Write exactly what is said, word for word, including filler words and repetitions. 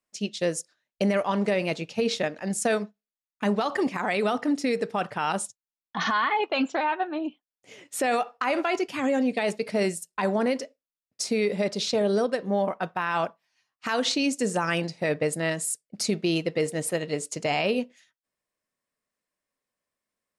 teachers in their ongoing education. And so I welcome Carrie. Welcome to the podcast. Hi, thanks for having me. So I invited Carrie on, you guys, because I wanted to her to share a little bit more about how she's designed her business to be the business that it is today.